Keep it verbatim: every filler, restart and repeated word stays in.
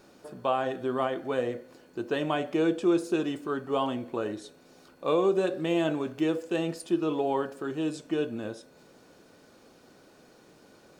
by the right way, that they might go to a city for a dwelling place. Oh, that man would give thanks to the Lord for his goodness,